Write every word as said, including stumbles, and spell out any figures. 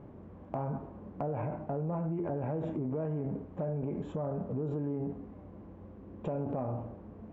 Al-Mahdi Al-Haj Ibrahim Tan Gek Suan Rosalind Chan Pang.